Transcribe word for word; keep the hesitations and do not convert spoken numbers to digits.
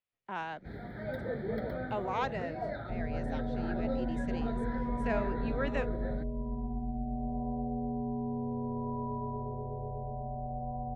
Um, a lot of areas actually, you had eighty cities. So you were the